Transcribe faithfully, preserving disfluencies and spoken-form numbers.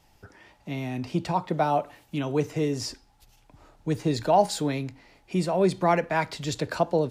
And he talked about, you know, with his with his golf swing, he's always brought it back to just a couple of